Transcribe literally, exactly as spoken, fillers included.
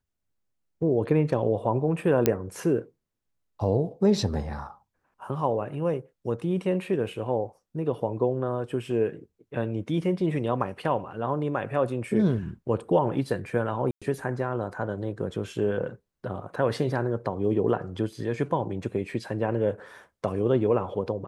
我跟你讲，我皇宫去了两次，哦，为什么呀？很好玩。因为我第一天去的时候，那个皇宫呢，就是呃，你第一天进去你要买票嘛，然后你买票进去，嗯，我逛了一整圈，然后也去参加了他的那个就是呃，他有线下那个导游游览，你就直接去报名就可以去参加那个导游的游览活动嘛。